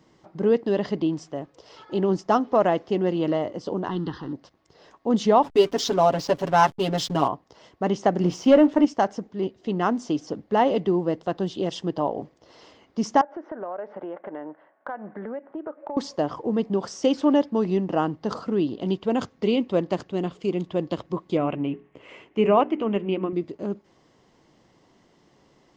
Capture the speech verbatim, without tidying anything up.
broodnodige dienste en ons dankbaarheid teenoor julle is oneindigend. Ons jaag beter salarisse vir werknemers na, maar die stabilisering van die stad se finansies bly 'n doelwit wat ons eers moet haal. Die stad se salarisrekening kan bloot nie bekostig om met nog ses honderd miljoen rand te groei in die twintig drieëntwintig twintig vyf-en-twintig boekjaar nie. Die raad het onderneem om die uh,